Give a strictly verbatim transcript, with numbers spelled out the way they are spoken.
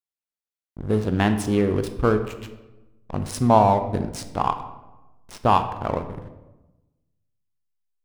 This immense ear was perched on a small thin stalk, stalk, however.